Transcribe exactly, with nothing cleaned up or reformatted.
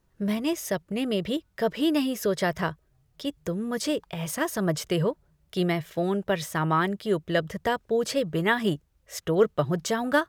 मैंने सपने में भी कभी नहीं सोचा था कि तुम मुझे ऐसा समझते हो कि मैं फोन पर सामान की उपलब्धता पूछे बिना ही स्टोर पहुँच जाऊँगा।